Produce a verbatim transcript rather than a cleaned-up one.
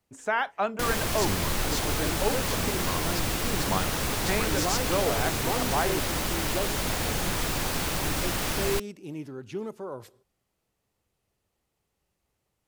sat under an oak, which was an oak named Doak. Stayed in either a juniper or